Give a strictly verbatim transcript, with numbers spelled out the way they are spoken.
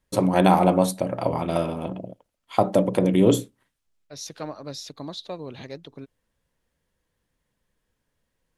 معينة على ماستر أو على حتى بكالوريوس. بس كم بس كماستر والحاجات دي كلها.